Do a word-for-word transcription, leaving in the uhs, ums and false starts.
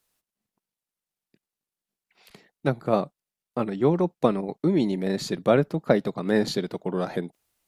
なんか、あの、ヨーロッパの海に面してる、バルト海とか面してるところらへん